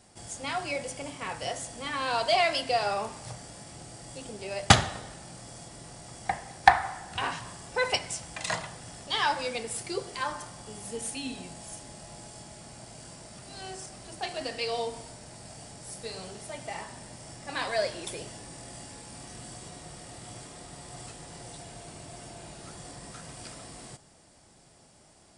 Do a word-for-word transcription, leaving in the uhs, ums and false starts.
So now we are just going to have this. Now, there we go. We can do it. Ah, perfect. Now we are going to scoop out the seeds. Just, just like with a big old spoon, just like that. Come out really easy.